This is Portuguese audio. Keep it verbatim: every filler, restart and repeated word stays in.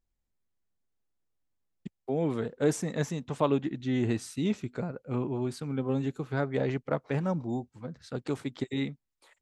Pô, velho. Assim, assim, tu falou de, de Recife, cara. Eu, eu- isso me lembrou um dia que eu fiz a viagem pra Pernambuco, velho. Só que eu fiquei.